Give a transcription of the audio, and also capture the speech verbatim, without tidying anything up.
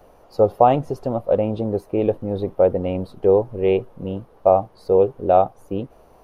Solfaing system of arranging the scale of music by the names do, re, mi, fa, sol, la, si.